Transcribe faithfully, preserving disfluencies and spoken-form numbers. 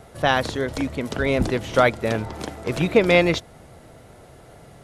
faster if you can preemptive strike them. If you can manage